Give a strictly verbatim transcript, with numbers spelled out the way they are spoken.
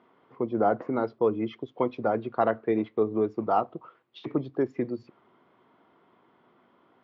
profundidade, sinais logísticos, quantidade de características do exudato, tipo de tecido